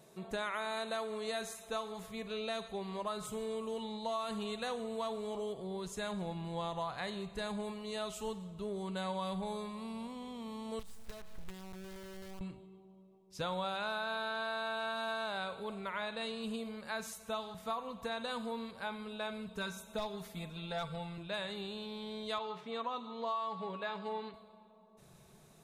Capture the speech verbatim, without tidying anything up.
تعالوا يستغفر لكم رسول الله لووا رؤوسهم ورأيتهم يصدون وهم مستكبرون سواء عليهم أستغفرت لهم أم لم تستغفر لهم لن يغفر الله لهم